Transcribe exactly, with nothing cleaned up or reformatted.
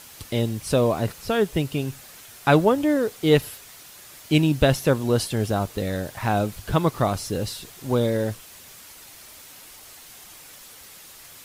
And so I started thinking, I wonder if any Best Ever listeners out there have come across this, where